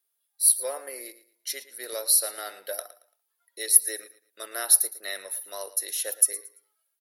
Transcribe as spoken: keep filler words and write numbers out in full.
Swami Chidvilasananda is the monastic name of Malti Shetty.